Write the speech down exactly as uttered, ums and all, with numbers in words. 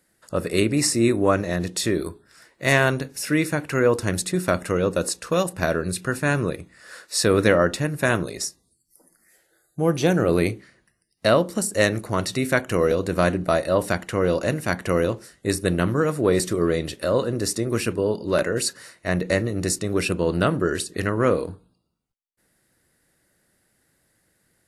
of A B C one and two, and three factorial times two factorial, that's twelve patterns per family. So there are ten families. More generally, L plus n quantity factorial divided by L factorial n factorial is the number of ways to arrange L indistinguishable letters and n indistinguishable numbers in a row.